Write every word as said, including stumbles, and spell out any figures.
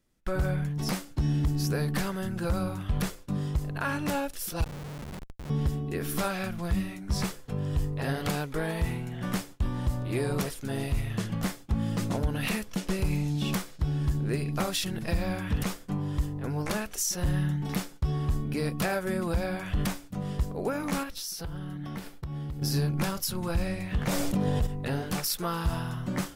Birds, as they come and go, and I'd love to fly if I had wings, and I'd bring you with me. I wanna hit the beach, the ocean air, and we'll let the sand get everywhere. We'll watch the sun as it melts away, and I'll smile